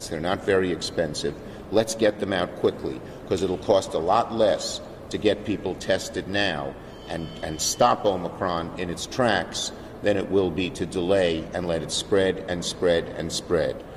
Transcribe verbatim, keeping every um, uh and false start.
They're not very expensive. Let's get them out quickly, because it'll cost a lot less to get people tested now and, and stop Omicron in its tracks than it will be to delay and let it spread and spread and spread.